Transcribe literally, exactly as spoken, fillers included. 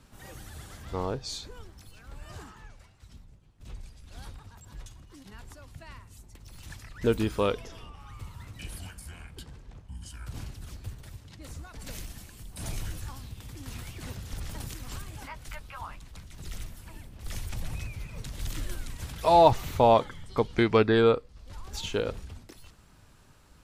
Nice. No deflect. Oh fuck, got booed by Diva. Shit.